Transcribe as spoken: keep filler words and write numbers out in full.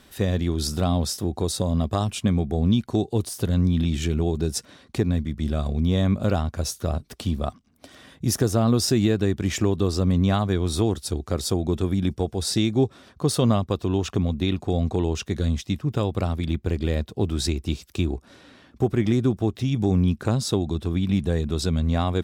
Feri v zdravstvu, ko so napačnemu bolniku odstranili želodec, ker naj bi bila v njem rakasta tkiva. Izkazalo se je, da je prišlo do zamenjave vzorcev, kar so ugotovili po posegu, ko so na patološkem oddelku Onkološkega inštituta opravili pregled odvzetih tkiv. Po pregledu poti bolnika so ugotovili, da je do zamenjave